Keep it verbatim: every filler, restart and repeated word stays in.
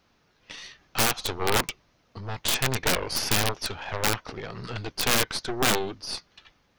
Afterward, Mocenigo sailed to Heraklion and the Turks to Rhodes.